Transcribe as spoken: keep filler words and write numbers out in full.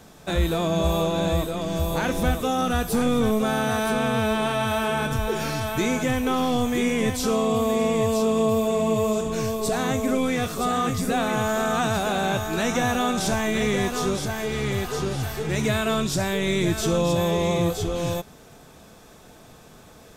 حرف غارت اومد دیگه نامید شد، چنگ روی خاک زد، نگران شهید شد، نگران شهید شد.